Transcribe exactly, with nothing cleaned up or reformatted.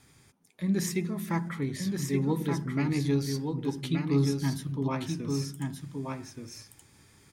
In the cigar factories, in the they worked as managers, bookkeepers, and supervisors. and supervisors.